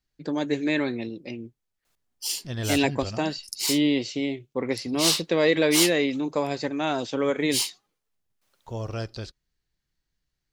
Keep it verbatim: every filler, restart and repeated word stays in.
poquito más de esmero en el, en, en, el en asunto, la constancia. ¿No? Sí, sí, porque si no se te va a ir la vida y nunca vas a hacer nada, solo ver reels. Correcto, es